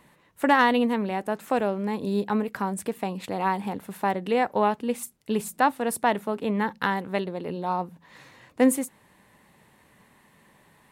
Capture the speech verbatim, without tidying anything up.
For det er ingen hemmelighet at forholdene i amerikanske fengsler er helt forferdelige, og at list- lista for å sperre folk inne er veldig, veldig lav. Den siste